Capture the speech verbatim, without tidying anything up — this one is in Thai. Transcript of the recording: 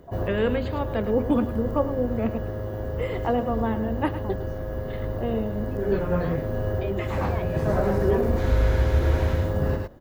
เออไม่ชอบแต่รู้หมดรู้ข้อมูลไงอะไรประมาณนั้นนะเออไอ้หนังใหญ่